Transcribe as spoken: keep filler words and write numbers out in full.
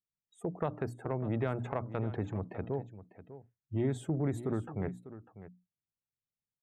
소크라테스처럼 위대한 철학자는 되지 못해도 예수 그리스도를 통해